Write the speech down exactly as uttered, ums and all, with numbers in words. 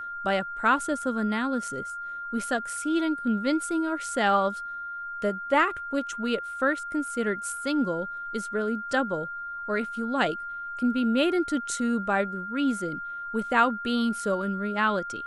by a process of analysis, we succeed in convincing ourselves that that which we at first considered single is really double, or if you like, can be made into two by the reason without being so in reality.